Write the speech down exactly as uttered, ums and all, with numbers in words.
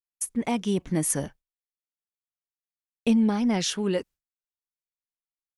Ergebnisse. In meiner Schule